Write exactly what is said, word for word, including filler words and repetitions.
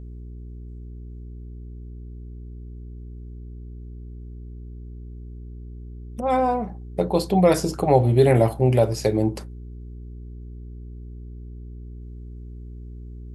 Ah, te acostumbras, es como vivir en la jungla de cemento.